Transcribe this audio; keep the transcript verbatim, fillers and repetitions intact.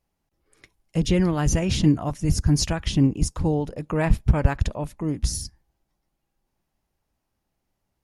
A generalization of this construction is called a graph product of groups.